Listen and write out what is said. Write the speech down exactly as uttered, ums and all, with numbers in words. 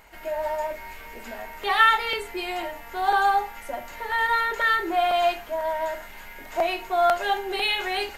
God, 'cause my God is beautiful. So I put on my makeup and pray for a miracle.